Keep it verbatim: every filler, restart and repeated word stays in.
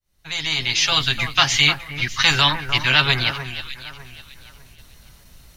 Révéler les choses du passé, du présent et de l'avenir.